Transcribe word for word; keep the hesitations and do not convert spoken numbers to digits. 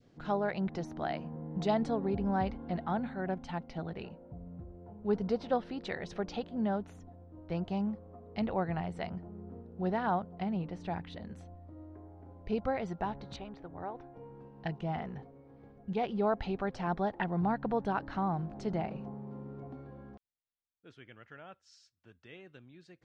color ink display, gentle reading light, and unheard of tactility. With digital features for taking notes, thinking, and organizing, without any distractions. Paper is about to change the world again. Get your paper tablet at remarkable dot com today. This week in Retronauts, the day the music